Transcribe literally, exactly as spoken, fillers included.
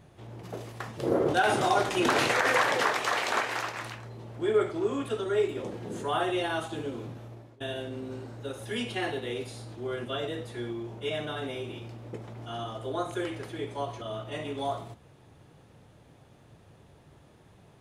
That's our team. We were glued to the radio Friday afternoon, and the three candidates were invited to A M nine eighty, uh, the one thirty to three o'clock, uh, Andy Lawton.